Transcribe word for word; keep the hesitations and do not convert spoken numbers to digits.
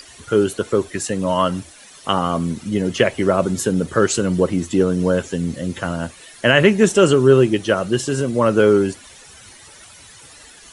opposed to focusing on, um, you know, Jackie Robinson, the person and what he's dealing with, and, and kind of, and I think this does a really good job. This isn't one of those